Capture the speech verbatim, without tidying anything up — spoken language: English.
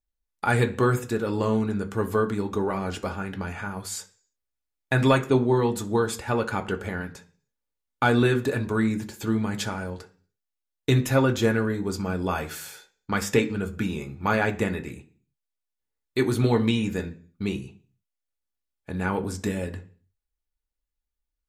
I had birthed it alone in the proverbial garage behind my house. And like the world's worst helicopter parent, I lived and breathed through my child. IntelliGenery was my life, my statement of being, my identity. It was more me than me. And now it was dead.